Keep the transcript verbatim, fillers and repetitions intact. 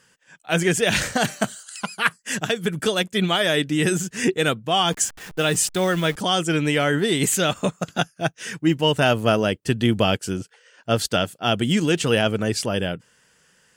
I was going to say, I've been collecting my ideas in a box that I store in my closet in the R V. So we both have uh, like to-do boxes of stuff. Uh, but you literally have a nice slide out.